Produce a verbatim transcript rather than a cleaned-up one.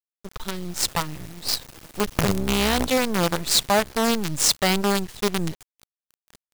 pine spires, with the meandering river sparkling and spangling through the midst.